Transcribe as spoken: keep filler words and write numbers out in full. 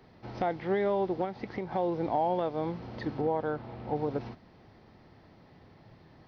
So I drilled one sixteenth holes in all of them to water over the